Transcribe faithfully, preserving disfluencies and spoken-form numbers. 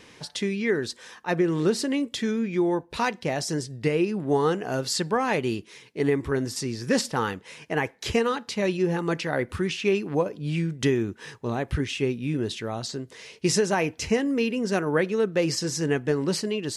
two years. I've been listening to your podcast since day one of sobriety, and in parentheses this time, and I cannot tell you how much I appreciate what you do. Well, I appreciate you, Mister Austin. He says, I attend meetings on a regular basis and have been listening to